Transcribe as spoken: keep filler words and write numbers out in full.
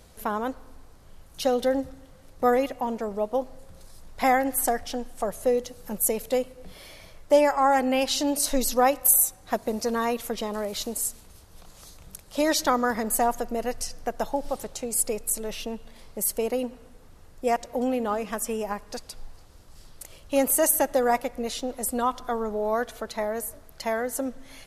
famine, children buried under rubble, parents searching for food and safety. They are a nation whose rights have been denied for generations. Keir Starmer himself admitted that the hope of a two-state solution is fading, yet only now has he acted. He insists that the recognition is not a reward for terrorism,